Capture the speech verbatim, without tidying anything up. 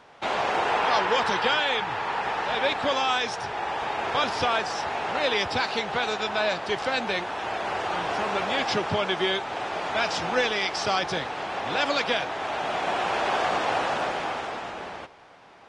Oh, what a game! They've equalised. Both sides really attacking better than they're defending. And from the neutral point of view, that's really exciting. Level again.